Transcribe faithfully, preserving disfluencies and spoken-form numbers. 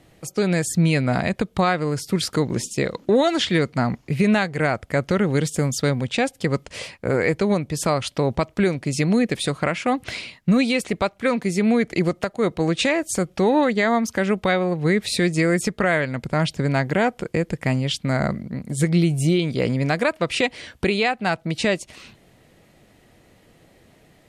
Достойная смена. Это Павел из Тульской области. Он шлет нам виноград, который вырастил на своем участке. Вот это он писал, что под пленкой зимует, и все хорошо. Ну, если под пленкой зимует, и вот такое получается, то я вам скажу, Павел, вы все делаете правильно, потому что виноград — это, конечно, загляденье, а не виноград. Вообще приятно отмечать